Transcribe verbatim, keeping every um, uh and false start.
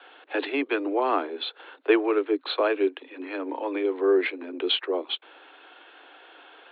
Had he been wise, they would have excited in him only aversion and distrust.